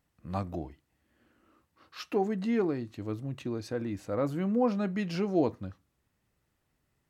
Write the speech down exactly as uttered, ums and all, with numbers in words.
ногой. «Что вы делаете?» — возмутилась Алиса. «Разве можно бить животных?»